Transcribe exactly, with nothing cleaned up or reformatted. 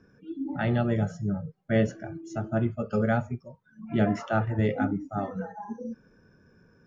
Hay navegación, pesca, safari fotográfico y avistaje de avifauna.